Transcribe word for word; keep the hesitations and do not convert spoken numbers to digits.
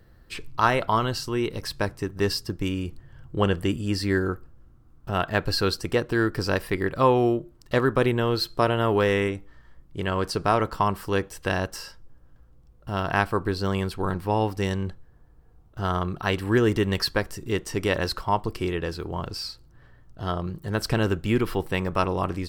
I honestly expected this to be one of the easier uh, episodes to get through, because I figured, oh, everybody knows Paranauê. You know, it's about a conflict that uh, Afro-Brazilians were involved in. Um, I really didn't expect it to get as complicated as it was. Um, and that's kind of the beautiful thing about a lot of these